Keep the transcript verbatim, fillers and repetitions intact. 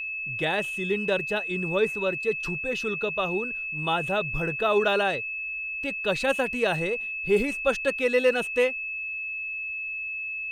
Gas सिलिंडरच्या इनव्हॉइसवरचे छुपे शुल्क पाहून माझा भडका उडालाय. ते कशासाठी आहे हेही स्पष्ट केलेले नसते.